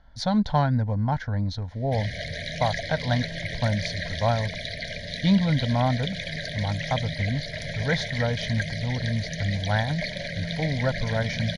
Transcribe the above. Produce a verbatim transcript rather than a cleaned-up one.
For some time there were mutterings of war, but at length diplomacy prevailed. England demanded, among other things, the restoration of the buildings and the lands and full reparation